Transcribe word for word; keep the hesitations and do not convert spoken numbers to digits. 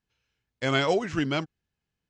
And I always remember